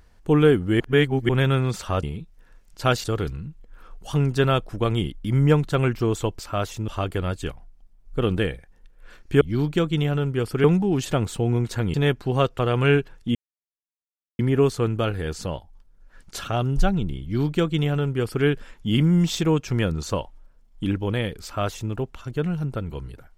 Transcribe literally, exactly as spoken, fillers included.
본래 외국인에는 사니 자시절은 황제나 국왕이 임명장을 주어서 사신 파견하죠. 그런데 유격인이 하는 벼슬에 영부 우시랑 송응창이 신의 부하따람을 임의로 선발해서 참장인이 유격인이 하는 벼슬을 임시로 주면서 일본의 사신으로 파견을 한다는 겁니다.